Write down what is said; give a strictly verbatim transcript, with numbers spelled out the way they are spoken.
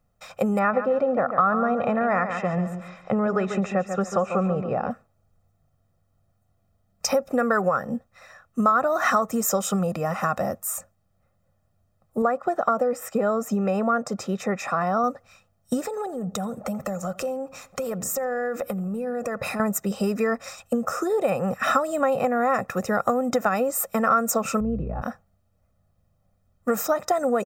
in navigating their online interactions and relationships with social media. Tip number one, model healthy social media habits. Like with other skills you may want to teach your child, even when you don't think they're looking, they observe and mirror their parents' behavior, including how you might interact with your own device and on social media. Reflect on what